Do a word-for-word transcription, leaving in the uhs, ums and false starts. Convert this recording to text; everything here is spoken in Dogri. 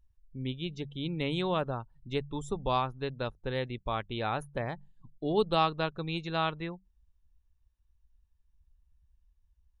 मिगी जकीन नेईं होआ दा जे तुस बास दे दफतरै दी पार्टी आस्तै ओह् दागदार कमीज ला 'रदे ओ।